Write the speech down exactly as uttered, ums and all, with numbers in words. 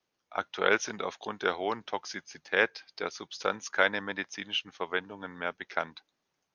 Aktuell sind aufgrund der hohen Toxizität der Substanz keine medizinischen Verwendungen mehr bekannt.